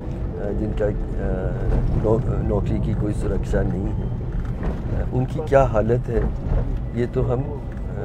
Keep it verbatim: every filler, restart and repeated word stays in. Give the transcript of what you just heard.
जिनका नौ, नौकरी की कोई सुरक्षा नहीं है, उनकी क्या हालत है ये तो हम